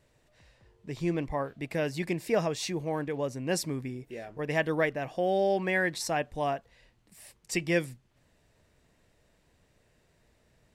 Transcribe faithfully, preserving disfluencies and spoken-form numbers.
the human part, because you can feel how shoehorned it was in this movie, yeah. where they had to write that whole marriage side plot f- to give